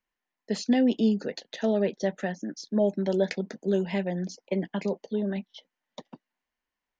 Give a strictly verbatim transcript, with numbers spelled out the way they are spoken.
The snowy egret tolerates their presence more than the little blue herons in adult plumage.